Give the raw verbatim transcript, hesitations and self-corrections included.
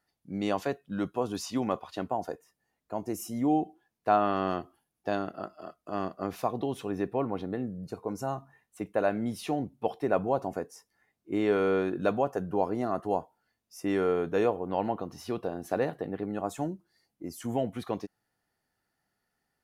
Mais en fait, le poste de C E O ne m'appartient pas en fait. Quand tu es C E O, tu as un, t'as un, un, un, un fardeau sur les épaules. Moi, j'aime bien le dire comme ça. C'est que tu as la mission de porter la boîte en fait. Et euh, la boîte, elle ne doit rien à toi. C'est, euh, d'ailleurs, normalement, quand tu es C E O, tu as un salaire, tu as une rémunération. Et souvent, en plus, quand tu es